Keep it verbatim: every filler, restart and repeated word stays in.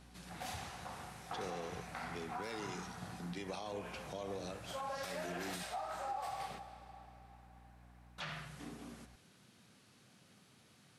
to be very devout followers of the rule.